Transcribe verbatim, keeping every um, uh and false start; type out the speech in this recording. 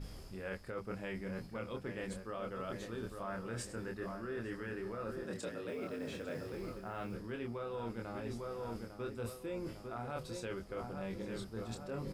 Yeah, Copenhagen went up against Braga actually, the finalists, and they did really, really well. I think they took the lead initially, and really well organised. But the thing I have to say with Copenhagen is they just don't